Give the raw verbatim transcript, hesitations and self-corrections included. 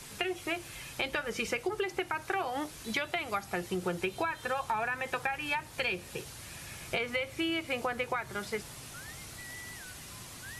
trece. Entonces, si se cumple este patrón, yo tengo hasta el cincuenta y cuatro, ahora me tocaría trece. Es decir, cincuenta y cuatro,